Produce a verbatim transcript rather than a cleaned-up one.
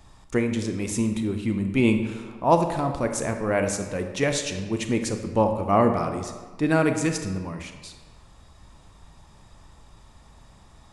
Strange as it may seem to a human being, all the complex apparatus of digestion, which makes up the bulk of our bodies, did not exist in the Martians.